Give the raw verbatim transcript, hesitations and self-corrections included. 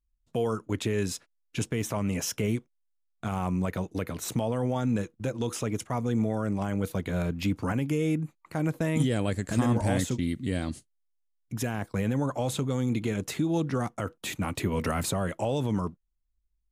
fort, which is just based on the escape, um, like a like a smaller one that that looks like it's probably more in line with like a Jeep Renegade kind of thing. Yeah, like a compact also, Jeep. Yeah, exactly. And then we're also going to get a two wheel drive, or not two wheel drive. Sorry, all of them are